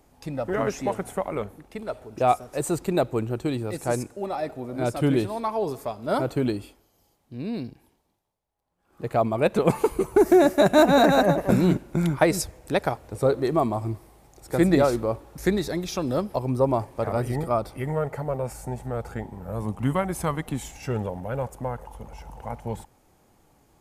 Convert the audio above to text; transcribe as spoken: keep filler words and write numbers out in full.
Kinderpunsch. Ja, ich mache jetzt für alle. Kinderpunsch. Ja, ist das. Es ist Kinderpunsch, natürlich. Das es kein... ist ohne Alkohol. Wir müssen natürlich, natürlich noch nach Hause fahren, ne? Natürlich. Mm. Lecker Amaretto. mm. Heiß, lecker. Das sollten wir immer machen. Das ganze Jahr über. Finde ich eigentlich schon, ne? Auch im Sommer bei ja, dreißig Grad. Irgendwann kann man das nicht mehr trinken. Also Glühwein ist ja wirklich schön so am Weihnachtsmarkt, so eine schöne Bratwurst.